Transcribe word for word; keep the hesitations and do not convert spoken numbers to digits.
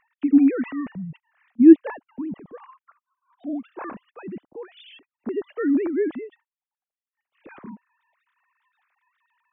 Give me your hand. Use that point of rock. Hold fast by this bush. It is firmly rooted. So,